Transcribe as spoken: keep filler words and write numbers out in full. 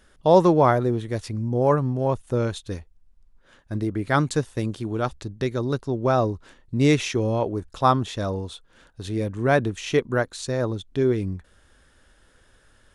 All the while he was getting more and more thirsty, and he began to think he would have to dig a little well near shore with clam shells, as he had read of shipwrecked sailors doing.